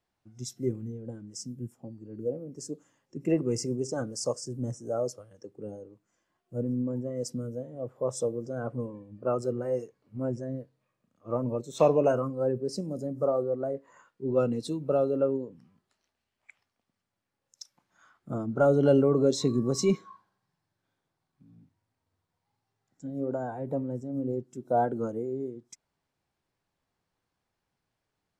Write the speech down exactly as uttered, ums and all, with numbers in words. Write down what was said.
Display हुने एउटा हामीले सिम्पल फर्म क्रिएट गऱ्यौँ अनि त्यसको त्यो क्रिएट भइसकेपछि हामीले सक्सेस मेसेज आओस् भनेर त्यो कुराहरू गऱ्यौँ। मैले चाहिँ यसमा चाहिँ अब फर्स्ट अफ अल चाहिँ आफ्नो ब्राउजरलाई मैले चाहिँ रन गर्छु। सर्भरलाई रन गरेपछि म चाहिँ ब्राउजरलाई उ गर्नेछु। ब्राउजरलाई ब्राउजरलाई लोड गरिसकेपछि चाहिँ एउटा आइटमलाई चाहिँ मैले एड टु कार्ट गरेँ।